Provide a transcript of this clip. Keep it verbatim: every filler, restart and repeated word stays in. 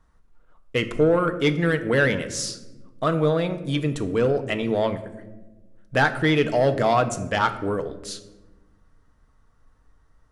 A poor, ignorant wariness, unwilling even to will any longer. That created all gods and back worlds.